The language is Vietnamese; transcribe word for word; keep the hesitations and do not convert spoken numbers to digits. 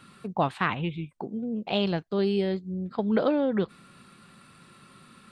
Quả phải thì cũng e là tôi ờ, không đỡ được.